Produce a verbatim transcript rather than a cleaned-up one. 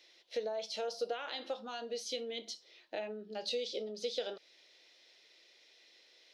Vielleicht hörst du da einfach mal ein bisschen mit, ähm, natürlich in einem sicheren